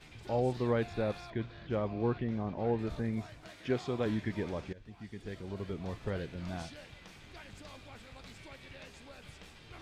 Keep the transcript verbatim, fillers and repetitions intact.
all of the right steps. Good job working on all of the things just so that you could get lucky. I think you could take a little bit more credit than that.